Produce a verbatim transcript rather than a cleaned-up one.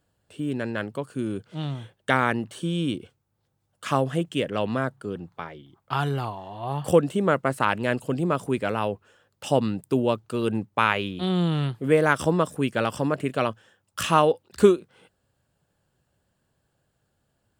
ที่นั้นๆก็คือการที่เขาให้เกียรติเรามากเกินไปอ๋อเหรอคนที่มาประสานงานคนที่มาคุยกับเราถ่อมตัวเกินไปเวลาเขามาคุยกับเราเขามาทิศกับเราเขาคือ